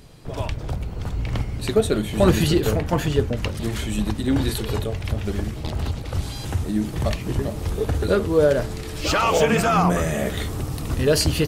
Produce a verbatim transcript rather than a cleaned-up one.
C'est quoi ça le fusil? Prends le fusil, prends le fusil à pompe. Il est où le fusil? Il est où le destructeur? Putain, je l'avais vu. Il est où? Ah, je l'ai vu. Hop, voilà. Charge les armes, mec. Et là, s'il fait